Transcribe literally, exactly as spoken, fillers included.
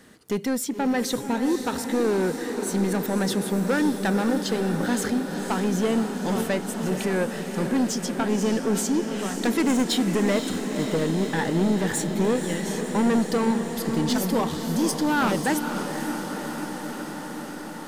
Tu étais aussi pas mal sur Paris parce que, euh, si mes informations sont bonnes, ta maman tient une brasserie parisienne en fait. Donc euh, c'est un peu une titi parisienne aussi. Tu as fait des études de lettres, tu étais à l'université. En même temps, parce que tu es une d'histoire. D'histoire.